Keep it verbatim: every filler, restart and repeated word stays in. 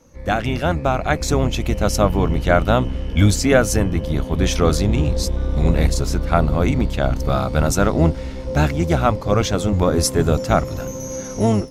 دقیقاً برعکس اونچه که تصور می‌کردم، لوسی از زندگی خودش راضی نیست. اون احساس تنهایی می‌کرد و به نظر اون بقیه همکاراش از اون با استعدادتر بودن. اون